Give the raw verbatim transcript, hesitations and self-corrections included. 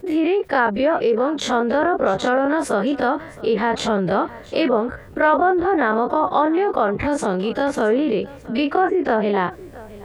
ଧୀରେ କାବ୍ୟ ଏବଂ ଛନ୍ଦର ପ୍ରଚଳନ ସହିତ ଏହା ଛନ୍ଦ ଏବଂ ପ୍ରବନ୍ଧ ନାମକ ଅନ୍ୟ କଣ୍ଠ ସଙ୍ଗୀତ ଶୈଳୀରେ ବିକଶିତ ହେଲା।